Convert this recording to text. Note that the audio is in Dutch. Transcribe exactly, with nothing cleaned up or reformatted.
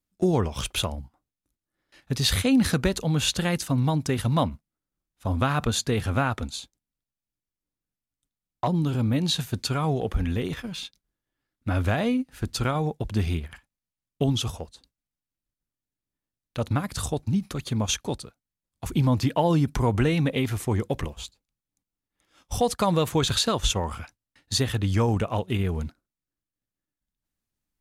oorlogspsalm. Het is geen gebed om een strijd van man tegen man, van wapens tegen wapens. Andere mensen vertrouwen op hun legers, maar wij vertrouwen op de Heer, onze God. Dat maakt God niet tot je mascotte of iemand die al je problemen even voor je oplost. God kan wel voor zichzelf zorgen, zeggen de Joden al eeuwen.